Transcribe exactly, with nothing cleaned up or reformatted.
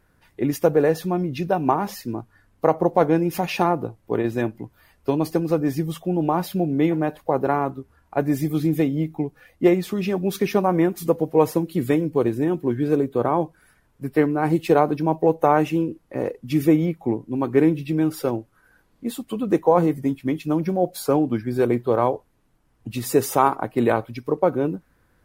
ele estabelece uma medida máxima para propaganda em fachada, por exemplo. Então nós temos adesivos com no máximo meio metro quadrado, adesivos em veículo, e aí surgem alguns questionamentos da população que vem, por exemplo, o juiz eleitoral determinar a retirada de uma plotagem é, de veículo numa grande dimensão. Isso tudo decorre, evidentemente, não de uma opção do juiz eleitoral de cessar aquele ato de propaganda,